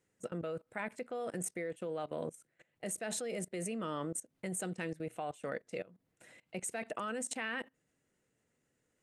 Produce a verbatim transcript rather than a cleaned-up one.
on both practical and spiritual levels, especially as busy moms, and sometimes we fall short too. Expect honest chat,